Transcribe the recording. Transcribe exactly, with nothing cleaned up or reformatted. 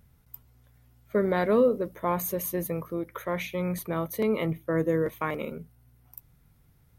For metal, the processes include crushing, smelting, and further refining.